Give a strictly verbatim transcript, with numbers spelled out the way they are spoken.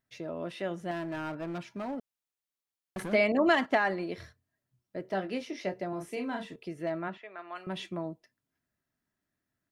שאושר זה הנאה ומשמעות. אז תהנו מהתהליך, ותרגישו שאתם עושים משהו, כי זה משהו עם המון משמעות.